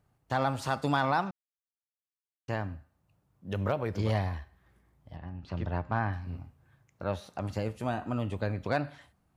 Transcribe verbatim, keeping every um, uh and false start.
dalam satu malam jam jam berapa itu, Pak? Iya, ya kan, jam gitu. Berapa? Hmm. Terus Amis Gaib cuma menunjukkan itu kan